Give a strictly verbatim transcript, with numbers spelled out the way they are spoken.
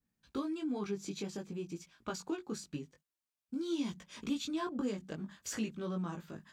то он не может сейчас ответить, поскольку спит». «Нет, речь не об этом», — всхлипнула Марфа.